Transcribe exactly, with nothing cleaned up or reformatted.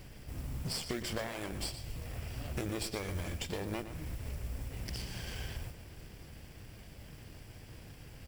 This speaks volumes in this day and age, doesn't it?